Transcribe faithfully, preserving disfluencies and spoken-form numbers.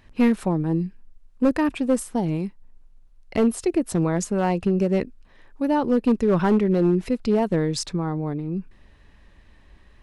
Here, foreman, look after this sleigh, and stick it somewhere so that I can get it without looking through a hundred and fifty others tomorrow morning.